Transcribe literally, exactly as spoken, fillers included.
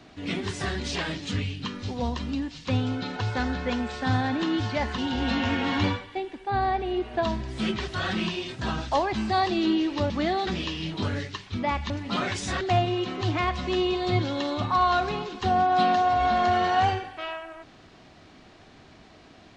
in the sunshine tree. Won't you think of something sunny, Jessie? Think of funny thoughts. Think of funny thoughts. Or a sunny word. Will me word. That could make me happy, little orange girl.